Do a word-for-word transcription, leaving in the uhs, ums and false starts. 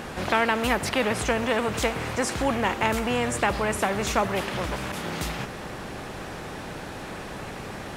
কারণ আমি আজকে রেস্টুরেন্টে হচ্ছে জাস্ট ফুড না, অ্যাম্বিয়েন্স তারপরে সার্ভিস সব রেট করবো।